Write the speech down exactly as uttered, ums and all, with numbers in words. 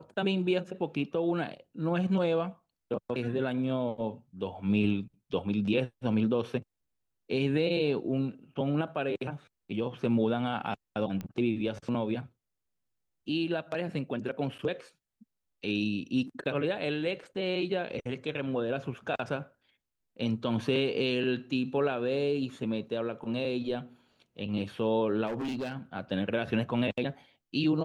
También vi hace poquito una, no es nueva, creo que es del año dos mil, dos mil diez, dos mil doce. Es de un, son una pareja, ellos se mudan a, a donde vivía su novia y la pareja se encuentra con su ex. Y, y casualidad, el ex de ella es el que remodela sus casas. Entonces el tipo la ve y se mete a hablar con ella. En eso la obliga a tener relaciones con ella. Y uno